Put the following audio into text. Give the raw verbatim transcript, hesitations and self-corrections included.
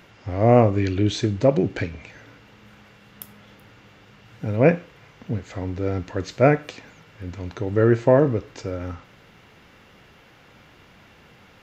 Ah, the elusive double ping. Anyway, we found the parts back. They don't go very far, but uh,